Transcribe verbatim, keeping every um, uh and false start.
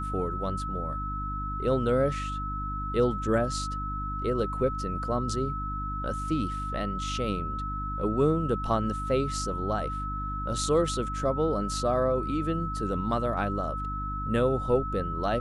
forward once more. Ill-nourished, ill-dressed, ill-equipped and clumsy, a thief and shamed, a wound upon the face of life, a source of trouble and sorrow even to the mother I loved, no hope in life